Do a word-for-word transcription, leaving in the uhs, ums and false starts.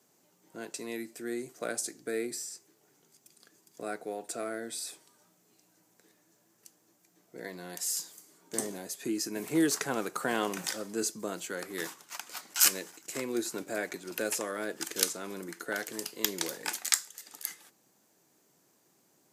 nineteen eighty-three, plastic base, black wall tires. Very nice. Very nice piece. And then here's kind of the crown of this bunch right here. And it came loose in the package, but that's alright because I'm going to be cracking it anyway.